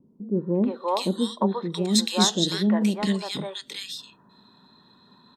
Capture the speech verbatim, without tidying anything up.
Κι εγώ, όπως και η καρδιά μου να τρέχει.